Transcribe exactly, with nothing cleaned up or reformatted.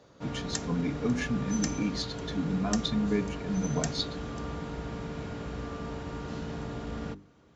reaches from the ocean in the east to the mountain ridge in the west.